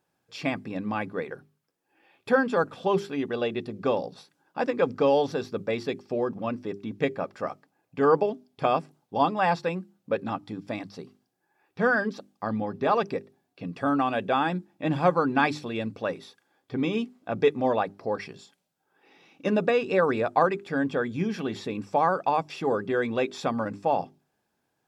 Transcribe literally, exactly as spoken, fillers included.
champion migrator. Terns are closely related to gulls. I think of gulls as the basic Ford one fifty pickup truck. Durable, tough, long-lasting, but not too fancy. Terns are more delicate, can turn on a dime, and hover nicely in place. To me, a bit more like Porsches. In the Bay Area, Arctic terns are usually seen far offshore during late summer and fall.